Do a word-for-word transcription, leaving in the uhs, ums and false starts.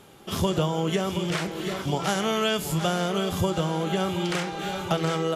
خدایم معرف بر خدایم من